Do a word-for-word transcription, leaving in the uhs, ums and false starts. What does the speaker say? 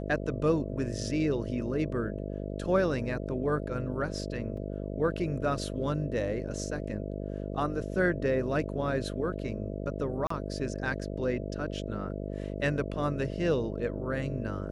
At the boat with zeal he labored, toiling at the work unresting, working thus one day, a second, on the third day likewise working, but the rocks his axe blade touched not, and upon the hill it rang not.